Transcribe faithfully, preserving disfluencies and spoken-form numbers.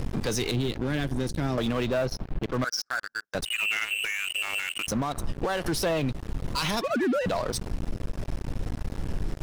Because he, he, right after this, Kyle, you know what he does? He promotes his private group that's it's a month. Right after saying, I have a million dollars.